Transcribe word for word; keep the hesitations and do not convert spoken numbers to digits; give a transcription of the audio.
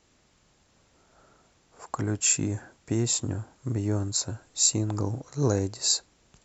включи песню бейонсе сингл ледис